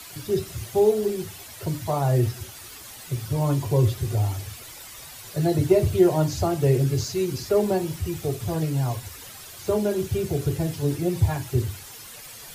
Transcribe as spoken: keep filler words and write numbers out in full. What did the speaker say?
just fully comprised of drawing close to God. And then to get here on Sunday and to see so many people turning out, so many people potentially impacted